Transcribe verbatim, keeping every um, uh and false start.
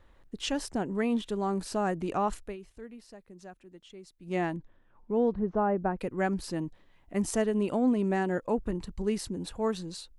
The chestnut ranged alongside the off-bay thirty seconds after the chase began, rolled his eye back at Remsen, and said in the only manner open to policemen's horses,